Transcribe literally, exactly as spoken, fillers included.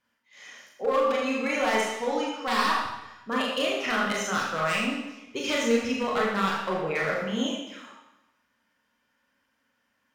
Or when you realize, holy crap, my income is not growing because new people are not aware of me.